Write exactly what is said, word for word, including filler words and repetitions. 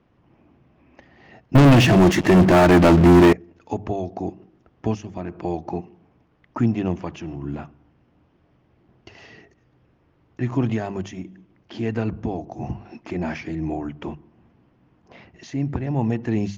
Non lasciamoci tentare dal dire ho poco, posso fare poco, quindi non faccio nulla. Ricordiamoci che è dal poco che nasce il molto. Se impariamo a mettere insieme